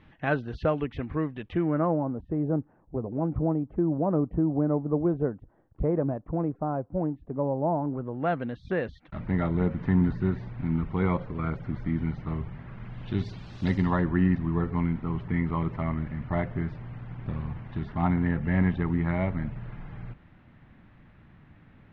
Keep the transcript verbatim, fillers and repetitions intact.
as the Celtics improved to two and oh on the season with a one twenty-two one oh two win over the Wizards. Tatum had twenty-five points to go along with eleven assists. I think I led the team in assists in the playoffs the last two seasons, so just making the right reads. We work on those things all the time in, in practice, so just finding the advantage that we have and